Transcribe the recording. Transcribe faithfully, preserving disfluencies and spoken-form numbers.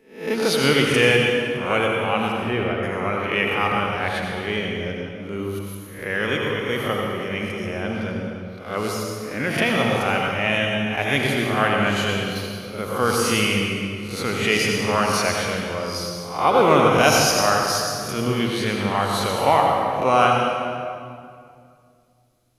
This movie did what it wanted to do. I think it wanted to be a competent action movie, and it moved fairly quickly from the beginning to the end, and I was entertained the whole time. And I think, as we've already mentioned, the first scene, the sort of Jason Bourne section, was probably one of the best starts to the movie we've seen from Mark so far. But